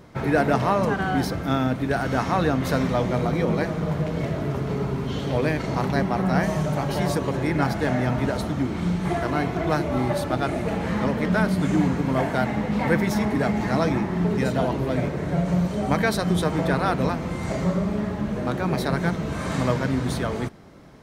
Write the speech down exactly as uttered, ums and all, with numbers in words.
Tidak ada hal bisa, uh, tidak ada hal yang bisa dilakukan lagi oleh oleh partai-partai fraksi seperti Nasdem yang tidak setuju, karena itulah disepakati. Kalau kita setuju untuk melakukan revisi, tidak bisa lagi, tidak ada waktu lagi. Maka satu-satu cara adalah maka masyarakat melakukan judicial review.